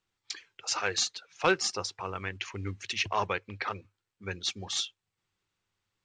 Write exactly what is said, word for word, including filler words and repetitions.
Das heißt, falls das Parlament vernünftig arbeiten kann, wenn es muss.